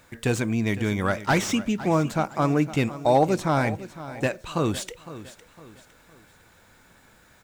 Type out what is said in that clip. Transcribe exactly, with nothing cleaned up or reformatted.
doesn't mean they're doing it right. I see people on, t- on LinkedIn all the time that post